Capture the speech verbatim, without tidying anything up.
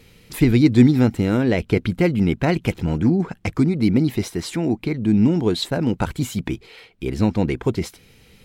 Février deux mille vingt et un, la capitale du Népal, Katmandou, a connu des manifestations auxquelles de nombreuses femmes ont participé et elles entendaient protester